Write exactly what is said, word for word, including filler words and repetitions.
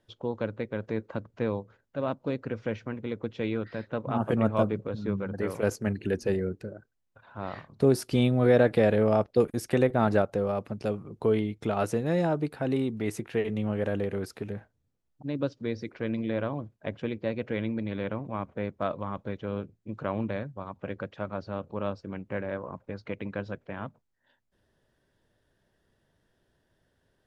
उसको करते करते थकते हो, तब आपको एक रिफ्रेशमेंट के लिए कुछ चाहिए होता है, तब हाँ, आप फिर अपनी हॉबी परस्यू मतलब करते हो। रिफ्रेशमेंट के लिए चाहिए होता है। हाँ। तो स्कीइंग वगैरह कह रहे हो आप, तो इसके लिए कहाँ जाते हो आप? मतलब कोई क्लास है ना, या अभी खाली बेसिक ट्रेनिंग वगैरह ले रहे हो इसके लिए? नहीं, बस बेसिक ट्रेनिंग ले रहा हूँ। एक्चुअली क्या है कि ट्रेनिंग भी नहीं ले रहा हूँ, वहाँ पे पा- वहाँ पे जो ग्राउंड है वहाँ पर एक अच्छा खासा पूरा सीमेंटेड है, वहाँ पे स्केटिंग कर सकते हैं आप।